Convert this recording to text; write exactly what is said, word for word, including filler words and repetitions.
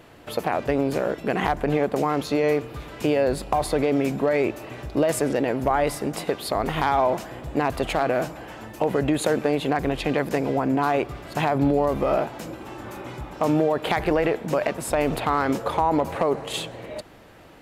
of how things are going to happen here at the Y M C A. He has also gave me great lessons and advice and tips on how not to try to overdo certain things. You're not going to change everything in one night. So have more of a, a more calculated, but at the same time, calm approach